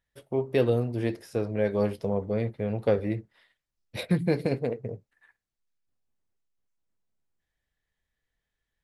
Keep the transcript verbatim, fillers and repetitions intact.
ficou pelando do jeito que essas mulheres gostam de tomar banho, que eu nunca vi.